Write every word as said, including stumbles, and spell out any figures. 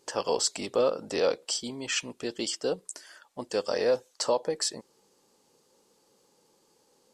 Herausgeber der chemischen Berichte und der Reihe "Topics in